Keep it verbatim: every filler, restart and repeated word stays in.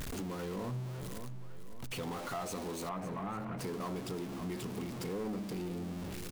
do maior, que é uma casa rosada lá, Catedral Metropolitana, tem